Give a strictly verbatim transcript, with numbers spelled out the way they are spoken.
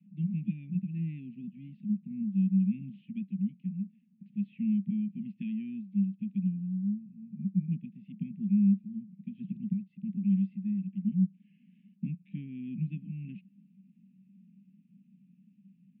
Donc on va, on va parler aujourd'hui, ce matin, de, de monde subatomique, hein, expression un peu, un peu mystérieuse dont j'espère que nos, nos participants pourront, que j'espère que nos participants pourront élucider rapidement. Donc euh, nous avons la